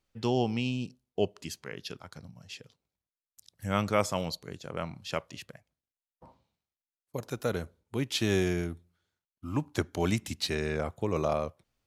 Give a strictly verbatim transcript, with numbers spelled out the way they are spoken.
două mii optsprezece, dacă nu mă înșel. Era în clasa a unsprezecea, aveam șaptesprezece ani. Foarte tare. Băi, ce lupte politice acolo la